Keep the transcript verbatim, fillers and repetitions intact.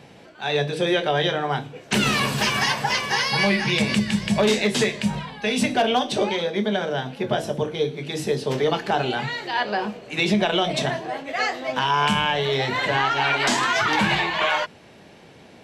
Ah, ya, entonces diga caballero nomás. Muy bien. Oye, este, ¿te dicen Carloncho o qué? Dime la verdad. ¿Qué pasa? ¿Por qué? ¿Qué, qué es eso? ¿Te llamas Carla? Carla. ¿Y te dicen Carloncha? Ahí está, Carlonchita.